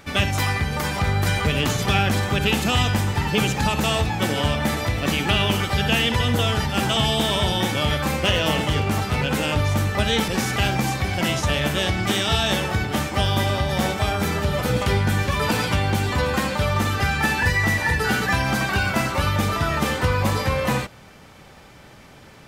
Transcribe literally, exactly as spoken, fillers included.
But with his smart, witty talk, he was cock of the walk, and he rolled the dames under and over. They all knew at a glance what is his stance, and he sailed in the Irish Rover.